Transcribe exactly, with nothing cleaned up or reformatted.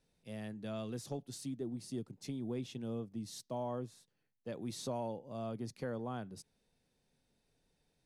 And uh, let's hope to see that we see a continuation of these stars that we saw uh, against Carolina.